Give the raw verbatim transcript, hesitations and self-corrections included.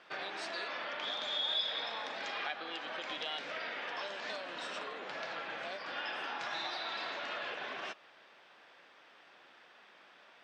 I believe it could be done. That is true.